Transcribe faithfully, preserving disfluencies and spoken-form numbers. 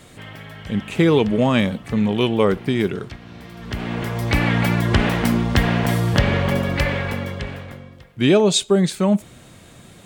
and Caleb Wyant from the Little Art Theater. The Yellow Springs Film